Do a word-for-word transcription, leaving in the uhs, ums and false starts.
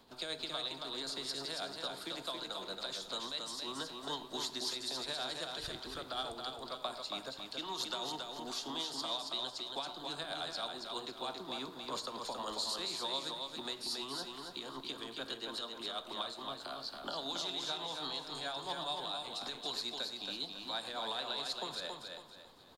que é o equivalente hoje a seiscentos reais. Então, o filho de Claudinaldo está estudando medicina com um custo de seiscentos reais e a prefeitura dá outra contrapartida que nos dá um custo mensal apenas de quatro mil reais, algo em torno de quatro mil. Nós estamos formando seis jovens em medicina e ano que vem pretendemos ampliar com mais uma casa. Não, hoje ele já movimenta um real normal lá. A gente deposita aqui, vai real lá e lá eles convertem.